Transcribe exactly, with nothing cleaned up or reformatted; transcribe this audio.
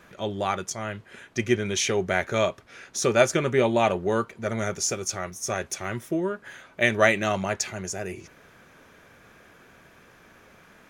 a lot of time to getting the show back up. So that's going to be a lot of work that I'm going to have to set a time aside time for. And right now my time is at a